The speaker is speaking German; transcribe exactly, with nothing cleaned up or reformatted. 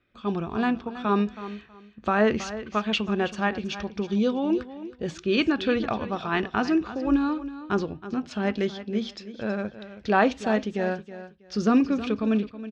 oder Online-Programm, weil ich sprach ja schon von der zeitlichen Strukturierung. Es geht natürlich auch über rein asynchrone, also ne, zeitlich nicht äh, gleichzeitige Zusammenkünfte, Kommunik-